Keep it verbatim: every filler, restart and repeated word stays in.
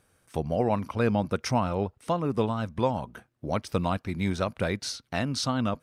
For more on Claremont the Trial, follow the live blog, watch the nightly news updates, and sign up